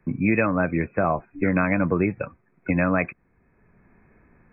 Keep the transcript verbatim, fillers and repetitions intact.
you don't love yourself, you're not going to believe them. You know, like,